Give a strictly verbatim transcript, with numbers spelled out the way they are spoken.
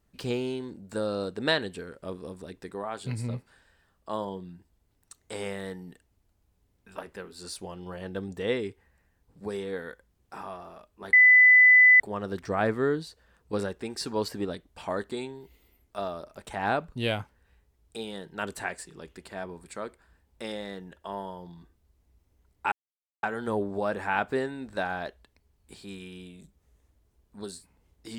came the the manager of, of like the garage and mm-hmm. stuff. Um, and like there was this one random day where uh like one of the drivers was I think supposed to be like parking uh, a cab. Yeah. And not a taxi, like the cab of a truck. And um I I don't know what happened that he was he